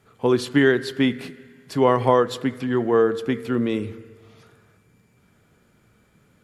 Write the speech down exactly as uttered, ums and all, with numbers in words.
Holy Spirit, speak to our hearts, speak through your word, speak through me.